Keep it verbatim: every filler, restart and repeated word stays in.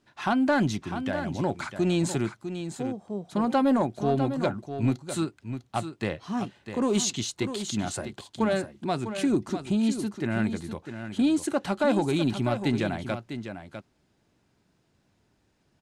判断軸みたいなものを確認する、そのための項目がむっつあって、はい、これを意識して聞きなさいと。これまずきゅう品質ってのは何かというと、品質が高い方がいいに決まってんじゃないか。